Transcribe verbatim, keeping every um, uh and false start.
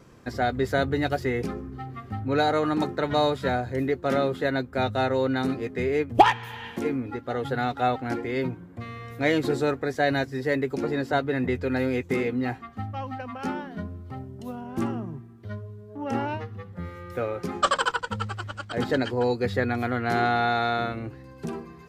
Sabi-sabi niya kasi mula raw na magtrabaho siya, hindi pa raw siya nagkakaroon ng A T M. What? Hindi pa raw siya nakakahawak ng A T M. Ngayon susurpresahin natin siya. Hindi ko pa sinasabi, nandito na yung A T M niya. Wow naman. Wow. Wow. Ito. Ayun siya, naghuhugas siya ng ano ng